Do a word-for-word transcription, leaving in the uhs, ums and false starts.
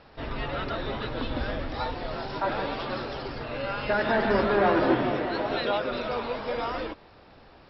加开始我这样子。